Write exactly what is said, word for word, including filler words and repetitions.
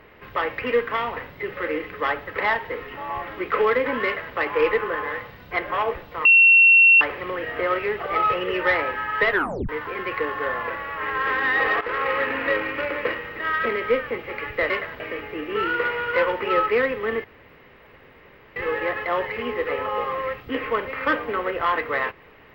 by Peter Collins, who produced Rites of Passage. Recorded and mixed by David Leonard, and all the songs by Emily Saliers and Amy Ray. Better is Indigo Girl. In addition to cassettes and C Ds, there will be a very limited L Ps available, each one personally autographed.